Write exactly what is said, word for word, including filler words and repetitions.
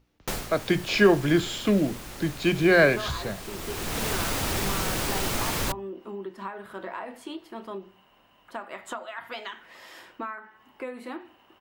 А ты чё в лесу? Ты теряешься. Van hoe het huidige eruit ziet, want dan zou ik echt zo erg vinden. Maar keuze.